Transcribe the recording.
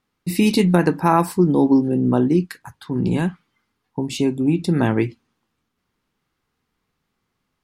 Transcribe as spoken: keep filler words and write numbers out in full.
Defeated by the powerful nobleman Malik Attunya, whom she agreed to marry.